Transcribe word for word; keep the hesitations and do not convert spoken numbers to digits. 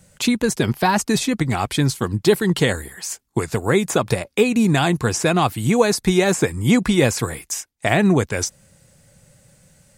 Cheapest and fastest shipping options from different carriers. With rates up to eighty-nine percent off U S P S and U P S rates. And with this...